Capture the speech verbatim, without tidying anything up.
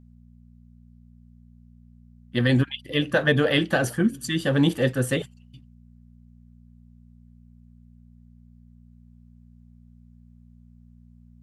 Ja, wenn du nicht älter, wenn du älter als fünfzig, aber nicht älter als sechzig.